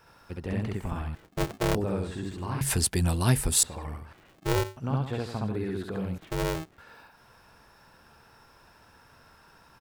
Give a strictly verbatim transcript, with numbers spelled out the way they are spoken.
identifying all those whose life has been a life of sorrow, not just somebody who's going